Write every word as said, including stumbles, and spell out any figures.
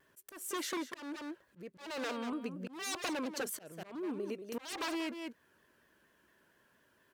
तस्य शुल्कं विपणनं विज्ञापनं च सर्वं मिलित्वा भवेत्।